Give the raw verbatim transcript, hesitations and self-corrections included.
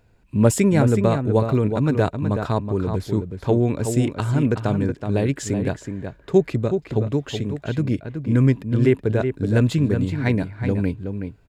ꯃꯁꯤꯡ ꯌꯥꯝꯂꯕ ꯋꯥꯈꯜꯂꯣꯟ ꯑꯃꯗ ꯃꯈꯥ ꯄꯣꯜꯂꯕꯁꯨ ꯊꯧꯑꯣꯡ ꯑꯁꯤ ꯑꯍꯥꯟꯕ ꯇꯥꯃꯤꯜ ꯂꯥꯏꯔꯤꯛꯁꯤꯡꯗ ꯊꯣꯛꯈꯤꯕ ꯊꯧꯗꯣꯛꯁꯤꯡ ꯑꯗꯨꯒꯤ ꯅꯨꯃꯤꯠ ꯂꯦꯞꯄꯗ ꯂꯝꯖꯤꯡꯕꯅꯤ ꯍꯥꯏꯅ ꯂꯧꯅꯩ꯫